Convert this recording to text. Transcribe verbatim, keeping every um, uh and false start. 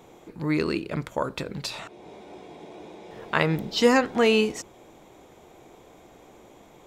really important. I'm gently